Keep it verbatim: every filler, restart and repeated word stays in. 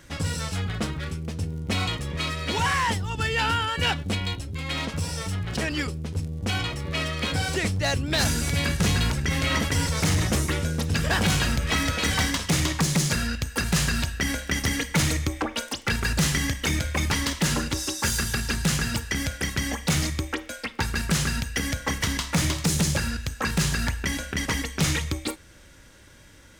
Way over yonder. Can you dig that mess?